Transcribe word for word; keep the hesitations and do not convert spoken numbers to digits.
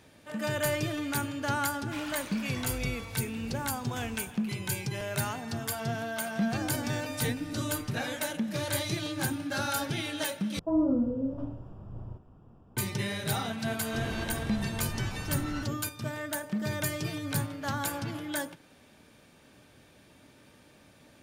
கரையில் நந்தா விளக்கின் உயிர் சிந்தாமணிக்கு நிகரானவர் செந்தூர் கடற்கரையில் நந்தா விளக்கின் நிகரானவர் செந்தூர் கடற்கரையில் நந்தா விளக்கு